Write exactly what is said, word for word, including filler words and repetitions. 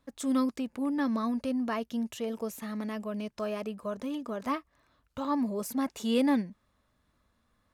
चुनौतीपूर्ण mountain biking ट्रेलको सामना गर्ने तयारी गर्दैगर्दा टम होसमा थिएनन्।